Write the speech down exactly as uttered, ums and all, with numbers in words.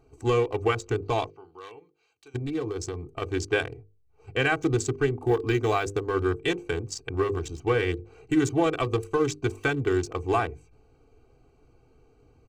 flow of Western thought from Rome to the nihilism of his day. And after the Supreme Court legalized the murder of infants in Roe versus Wade, he was one of the first defenders of life.